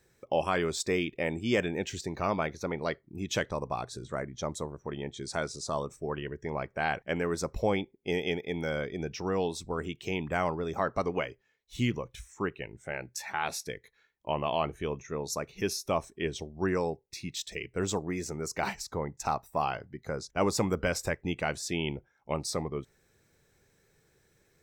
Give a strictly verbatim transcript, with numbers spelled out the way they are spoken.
Ohio State, and he had an interesting combine because, I mean, like, he checked all the boxes, right? He jumps over forty inches, has a solid forty, everything like that. And there was a point in, in, in the in the drills where he came down really hard. By the way, he looked freaking fantastic on the on-field drills. Like, his stuff is real teach tape. There's a reason this guy is going top five, because that was some of the best technique I've seen on some of those.